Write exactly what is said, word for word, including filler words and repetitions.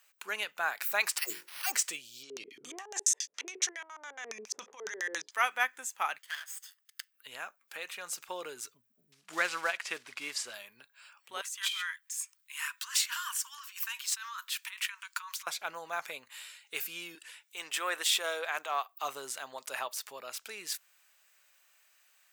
Bring it back. Thanks to thanks to you. Yes, Patreon supporters brought back this podcast. Yep, Patreon supporters resurrected the Goof Zone. Bless which, your hearts. Yeah, bless your hearts, all of you. Thank you so much. Patreon.com slash annual mapping. If you enjoy the show and our others and want to help support us, please